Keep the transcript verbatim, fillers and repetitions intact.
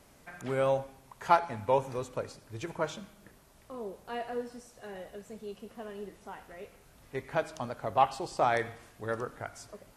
will cut in both of those places. Did you have a question? Oh, I, I was just, uh, I was thinking it can cut on either side, right? It cuts on the carboxyl side wherever it cuts. Okay.